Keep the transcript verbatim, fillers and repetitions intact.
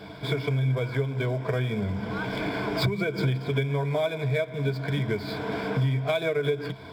russischen Invasion der Ukraine. Zusätzlich zu den normalen Härten des Krieges, die alle relativ